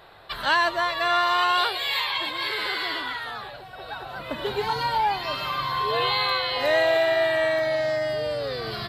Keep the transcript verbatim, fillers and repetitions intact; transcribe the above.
Asa ka? Gimana?